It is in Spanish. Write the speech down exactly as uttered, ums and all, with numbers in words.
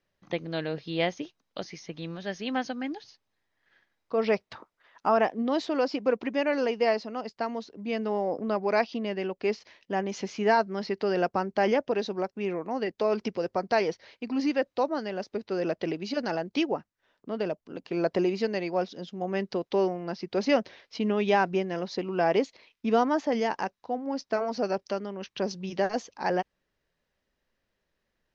tecnología así, o si seguimos así más o menos. Correcto. Ahora, no es solo así, pero primero era la idea de eso, ¿no? Estamos viendo una vorágine de lo que es la necesidad, ¿no es cierto?, de la pantalla, por eso Black Mirror, ¿no? De todo el tipo de pantallas. Inclusive toman el aspecto de la televisión a la antigua, ¿no? De la, la- que la televisión era igual en su momento toda una situación, sino ya vienen los celulares y va más allá a cómo estamos adaptando nuestras vidas a la